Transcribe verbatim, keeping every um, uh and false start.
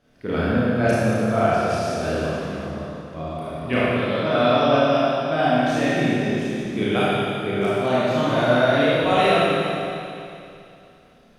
Kyllähän ne väistämättä pääsee siellä jollakin tavalla vapaa-ajalla. Joo, oleta väännökseenkin tietysti. Kyllä, kyllä. Lainasanalla. Eli paljon